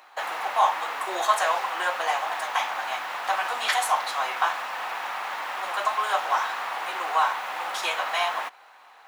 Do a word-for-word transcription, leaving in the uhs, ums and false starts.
แต่กูก็บอกมึงกูเข้าใจว่ามึงเลือกไปแล้วว่ามันจะแต่งมาไงแต่มันก็มีแค่สองช้อยปะมึงก็ต้องเลือกว่ะไม่รู้อ่ะมึงเคลียร์กับแม่หมด